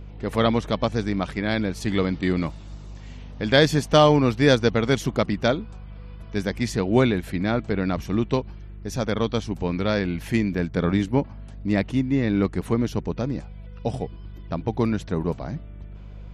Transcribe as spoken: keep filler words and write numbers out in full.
que fuéramos capaces de imaginar en el siglo veintiuno. El Daesh está a unos días de perder su capital. Desde aquí se huele el final, pero en absoluto esa derrota supondrá el fin del terrorismo, ni aquí ni en lo que fue Mesopotamia. Ojo, tampoco en nuestra Europa, ¿eh?